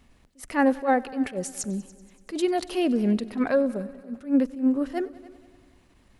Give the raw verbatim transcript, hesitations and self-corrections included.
This kind of work interests me. Could you not cable him to come over and bring the thing with him?